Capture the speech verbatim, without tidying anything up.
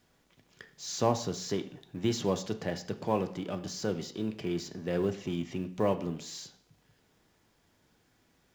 Sources said this was to test the quality of the service in case there were teething problems.